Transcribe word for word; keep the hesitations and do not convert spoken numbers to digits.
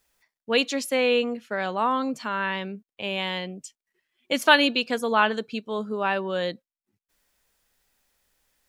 waitressing for a long time. And it's funny because a lot of the people who I would